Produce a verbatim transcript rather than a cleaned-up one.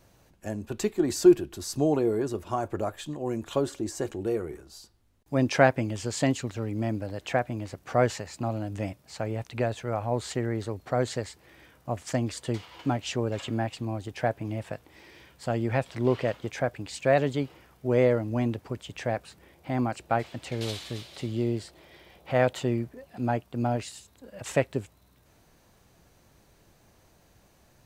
and particularly suited to small areas of high production or in closely settled areas. When trapping, it's essential to remember that trapping is a process, not an event. So you have to go through a whole series or process of things to make sure that you maximise your trapping effort. So you have to look at your trapping strategy, where and when to put your traps, how much bait material to, to use, how to make the most effective